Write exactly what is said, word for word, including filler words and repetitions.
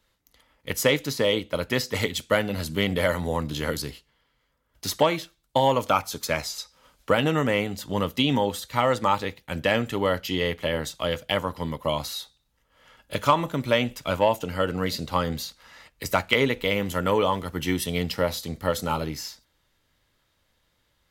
It's safe to say that at this stage, Brendan has been there and worn the jersey. Despite all of that success, Brendan remains one of the most charismatic and down-to-earth G A A players I have ever come across. A common complaint I've often heard in recent times is that Gaelic games are no longer producing interesting personalities.